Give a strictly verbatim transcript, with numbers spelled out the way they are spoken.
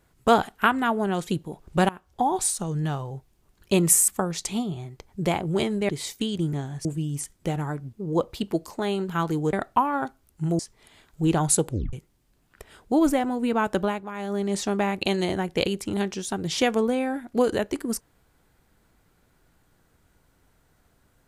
But I'm not one of those people. But I also know in firsthand that when they're just feeding us movies that are what people claim Hollywood, there are movies we don't support it. What was that movie about the black violinist from back in the, like the eighteen hundreds or something? Chevalier? Well, I think it was.